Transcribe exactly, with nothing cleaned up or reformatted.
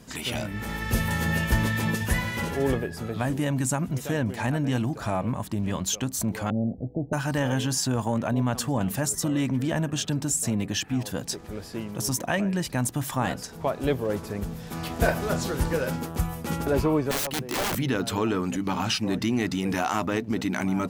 Weil wir im gesamten Film keinen Dialog haben, auf den wir uns stützen können, ist es Sache der Regisseure und Animatoren festzulegen, wie eine bestimmte Szene gespielt wird. Das ist eigentlich ganz befreiend. Es gibt immer wieder tolle und überraschende Dinge, die in der Arbeit mit den Animatoren